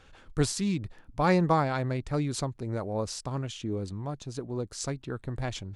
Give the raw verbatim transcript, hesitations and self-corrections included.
Proceed. By and by I may tell you something that will astonish you as much as it will excite your compassion.